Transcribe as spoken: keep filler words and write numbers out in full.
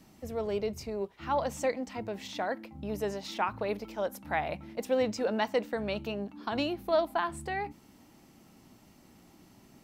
is related to how a certain type of shark uses a shockwave to kill its prey. It's related to a method for making honey flow faster.